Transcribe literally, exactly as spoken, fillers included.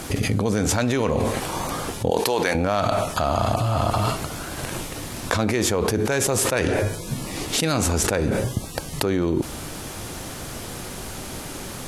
ごぜんさんじごろ東電が関係者を撤退させたい、避難させたいという